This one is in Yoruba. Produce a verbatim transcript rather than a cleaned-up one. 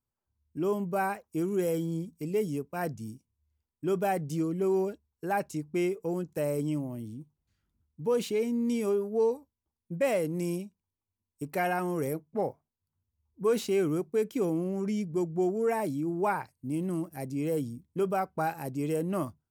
ló ń bá irú ẹyin eléyìí pàdé ló bá di olówó láti pé ó ń ta ẹyin wọ̀nyí. Bó ṣe ń ní owó bẹ́ẹ̀ ni ìkarahun rẹ̀ pọ̀. Bó ṣe rò pé kí òun rí gbogbo wúrà yìí wà nínú àdìrẹ yìí ló bá pa àdìrẹ náà